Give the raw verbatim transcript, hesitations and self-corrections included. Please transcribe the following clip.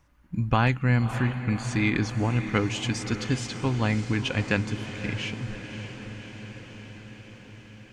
Bigram frequency is one approach to statistical language identification.